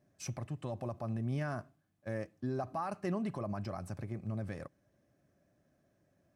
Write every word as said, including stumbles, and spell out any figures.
soprattutto dopo la pandemia, eh, la parte, non dico la maggioranza perché non è vero,